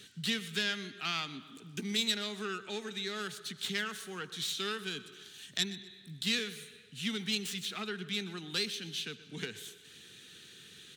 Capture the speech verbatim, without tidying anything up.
give them um, dominion over, over the earth, to care for it, to serve it, and give human beings each other to be in relationship with.